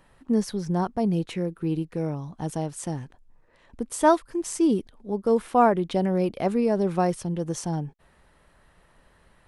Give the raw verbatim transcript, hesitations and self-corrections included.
Agnes was not by nature a greedy girl, as I have said, but self-conceit will go far to generate every other vice under the sun.